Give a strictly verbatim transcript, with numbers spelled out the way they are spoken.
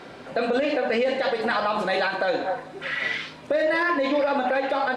Tâm lý tâm thể hiện cho Việt Nam đồng này đang từ bên na này dù ra mình đây cho